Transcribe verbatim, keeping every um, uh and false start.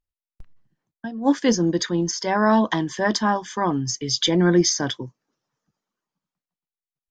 Dimorphism between sterile and fertile fronds is generally subtle.